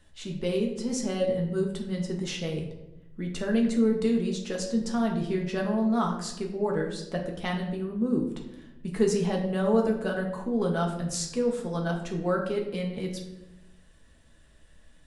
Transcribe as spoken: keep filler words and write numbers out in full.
She bathed his head and moved him into the shade, returning to her duties just in time to hear General Knox give orders that the cannon be removed, because he had no other gunner cool enough and skillful enough to work it in its